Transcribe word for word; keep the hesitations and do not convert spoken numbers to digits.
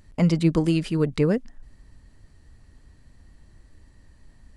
And did you believe he would do it?